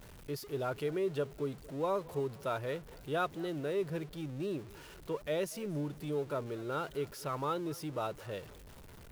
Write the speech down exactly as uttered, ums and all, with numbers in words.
इस इलाके में जब कोई कुआं खोदता है या अपने नए घर की नींव, तो ऐसी मूर्तियों का मिलना एक सामान्य सी बात है।